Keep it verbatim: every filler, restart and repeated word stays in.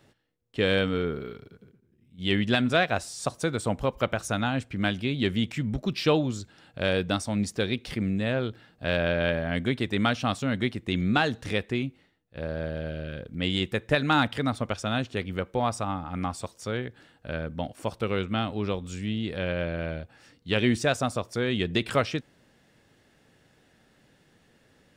qu'il euh, a eu de la misère à sortir de son propre personnage, puis malgré, il a vécu beaucoup de choses euh, dans son historique criminel. Euh, un gars qui était malchanceux, un gars qui était maltraité, euh, mais il était tellement ancré dans son personnage qu'il n'arrivait pas à, s'en, à en sortir. Euh, bon, fort heureusement, aujourd'hui, euh, il a réussi à s'en sortir, il a décroché